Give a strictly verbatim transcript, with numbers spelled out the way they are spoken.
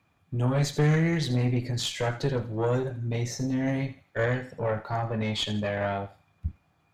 Noise barriers may be constructed of wood, masonry, earth, or a combination thereof.